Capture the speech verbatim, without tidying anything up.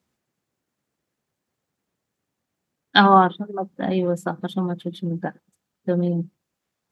آه، عشان ما ت أيوه صح، عشان ما تشوفش من تحت، تمام.